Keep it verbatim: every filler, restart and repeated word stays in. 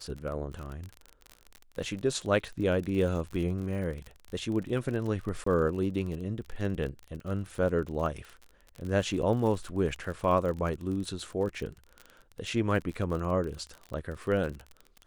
said Valentine. That she disliked the idea of being married, that she would infinitely prefer leading an independent and unfettered life, and that she almost wished her father might lose his fortune, that she might become an artist, like her friend,